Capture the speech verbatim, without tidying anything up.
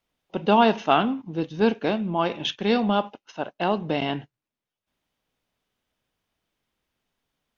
Op 'e deiopfang wurdt wurke mei in skriuwmap foar elk bern.